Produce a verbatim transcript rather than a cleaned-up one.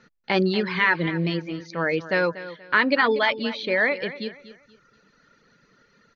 and you have an amazing story. So I'm going to let you share it if you